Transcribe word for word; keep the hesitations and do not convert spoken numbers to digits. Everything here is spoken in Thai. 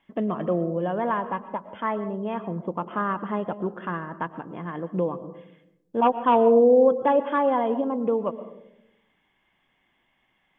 เป็นหมอดูแล้วเวลาตักจับไพ่ในแง่ของสุขภาพให้กับลูกค้าตักแบบเนี้ยค่ะลูกดวงแล้วเขาได้ไพ่อะไรที่มันดูแบบ